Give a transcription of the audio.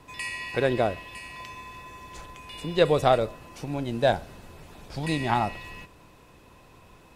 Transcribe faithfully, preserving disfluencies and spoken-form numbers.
그러니까 중재보살의 주문인데 부림이 하나